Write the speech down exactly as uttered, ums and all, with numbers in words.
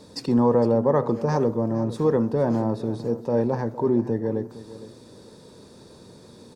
Noorele varakult tähelepanu on suurem tõenäosus, et ta ei lähe kuritegelikuks.